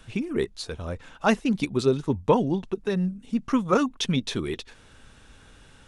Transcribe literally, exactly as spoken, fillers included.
"Hear it," said I. "I think it was a little bold, but then he provoked me to it."